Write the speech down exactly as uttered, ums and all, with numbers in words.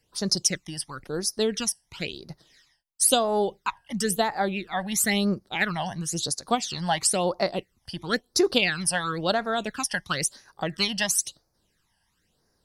to tip these workers. They're just paid. So does that, are you, are we saying, I don't know, and this is just a question, like, so uh, people at Toucans or whatever other custard place, are they just